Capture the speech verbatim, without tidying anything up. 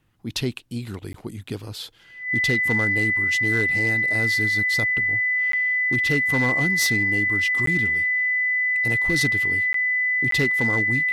We take eagerly what you give us. We take from our neighbors near at hand as is acceptable. We take from our unseen neighbors greedily and acquisitively. We take from our weak